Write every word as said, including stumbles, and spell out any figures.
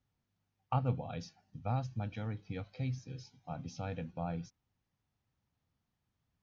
Otherwise, the vast majority of cases are decided by